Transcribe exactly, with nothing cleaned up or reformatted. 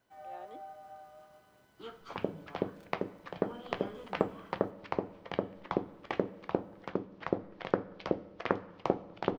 يعني